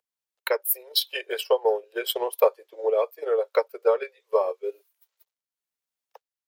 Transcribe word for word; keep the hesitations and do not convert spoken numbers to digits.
Kaczynski e sua moglie sono stati tumulati nella cattedrale di Wawel.